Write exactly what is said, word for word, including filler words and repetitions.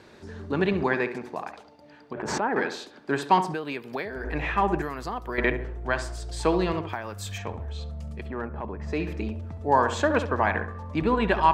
limiting where they can fly. With Osiris, the responsibility of where and how the drone is operated rests solely on the pilot's shoulders. If you're in public safety or are a service provider, the ability to operate